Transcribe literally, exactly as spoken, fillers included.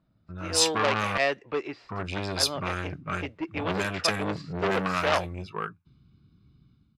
Uh, Still, like, Scroll up, had but it's Lord I Jesus, don't know, it by, by it it it wasn't try it meditating, was still memorizing itself. His word.